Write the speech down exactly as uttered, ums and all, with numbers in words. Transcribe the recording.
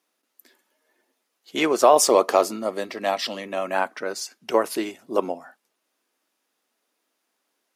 He was also a cousin of internationally known actress Dorothy Lamour.